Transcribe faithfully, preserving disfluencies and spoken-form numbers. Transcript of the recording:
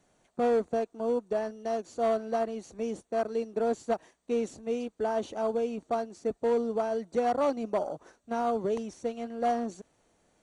Perfect move. Then next on Lannis Mister Lindros. Kiss Me, Flash Away, Fancy Pool, while Geronimo now racing in lens.